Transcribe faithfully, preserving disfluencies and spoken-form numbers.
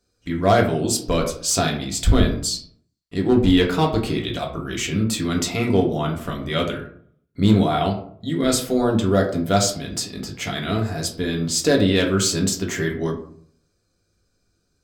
Be rivals but Siamese twins. It will be a complicated operation to untangle one from the other. Meanwhile, U S foreign direct investment into China has been steady ever since the trade war